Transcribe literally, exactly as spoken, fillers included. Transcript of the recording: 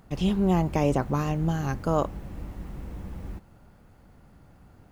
แต่ที่ทำงานไกลจากบ้านมากก็